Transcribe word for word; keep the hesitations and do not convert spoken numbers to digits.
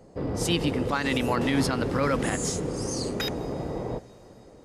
See if you can find any more news on the Protopets.